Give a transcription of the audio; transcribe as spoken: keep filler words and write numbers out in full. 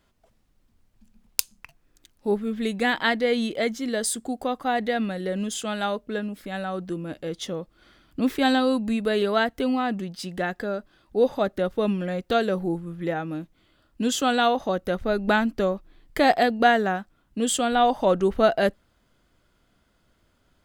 Hoʋiʋli gã aɖe yi edzi le suku kɔkɔ aɖe me le nusrɔ̃lawo kple nufialawo dome etsɔ. Nufialawo bui be yewoate ŋu aɖu dzi gake woxɔ teƒe mlɔetɔ le hoʋiʋlia me. Nusrɔ̃lawo xɔ teƒe gbãtɔ ke egbea la, nusrɔ̃lawo xɔ ɖoƒe et